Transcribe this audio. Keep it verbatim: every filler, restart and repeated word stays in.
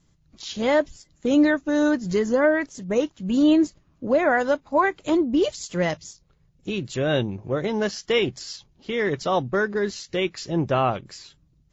Chips, finger foods, desserts, baked beans. Where are the pork and beef strips? Yi-Jun, we're in the States. Here it's all burgers, steaks, and dogs.